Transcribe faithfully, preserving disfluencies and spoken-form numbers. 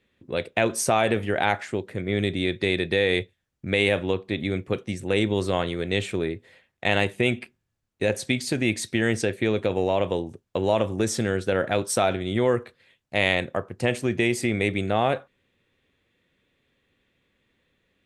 like outside of your actual community of day to day may have looked at you and put these labels on you initially. And I think that speaks to the experience, I feel like, of a lot of a, a lot of listeners that are outside of New York and are potentially Desi, maybe not.